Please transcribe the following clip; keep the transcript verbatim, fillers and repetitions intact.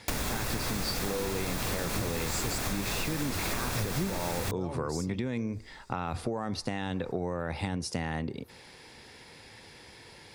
practicing slowly and carefully. You shouldn't have to fall over. When you're doing uh, forearm stand or handstand,